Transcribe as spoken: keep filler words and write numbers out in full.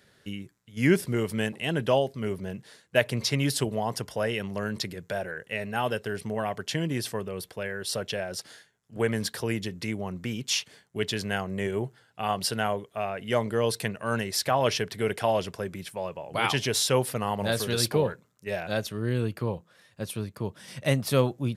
the youth movement and adult movement that continues to want to play and learn to get better. And now that there's more opportunities for those players, such as Women's Collegiate D one Beach, which is now new. Um, so now uh, young girls can earn a scholarship to go to college to play beach volleyball, wow. which is just so phenomenal That's for really the sport. Cool. Yeah. That's really cool. That's really cool. And so we